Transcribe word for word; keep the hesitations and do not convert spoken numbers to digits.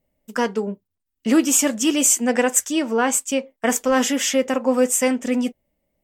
в году. Люди сердились на городские власти, расположившие торговые центры не